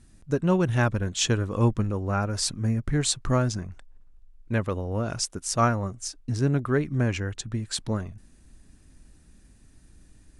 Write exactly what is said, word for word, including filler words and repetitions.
That no inhabitant should have opened a lattice may appear surprising. Nevertheless, that silence is in a great measure to be explained.